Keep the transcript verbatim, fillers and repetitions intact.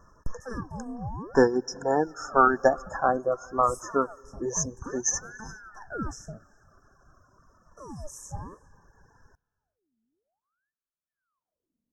The demand for that kind of launcher is increasing.